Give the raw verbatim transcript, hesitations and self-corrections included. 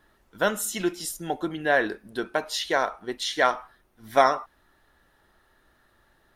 vingt-six lotissement Communal de Paccia Vecchia, vingt